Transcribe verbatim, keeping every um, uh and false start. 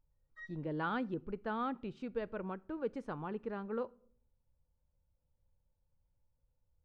இங்கெல்லாம் எப்படித்தான் tissue paper மட்டும் வச்சு சமாளிக்கிறாங்களோ.